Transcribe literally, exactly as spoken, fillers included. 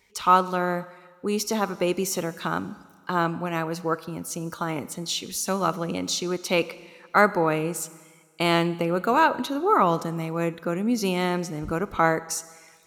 toddler. We used to have a babysitter come um, when I was working and seeing clients, and she was so lovely. And she would take our boys, and they would go out into the world, and they would go to museums, and they would go to parks.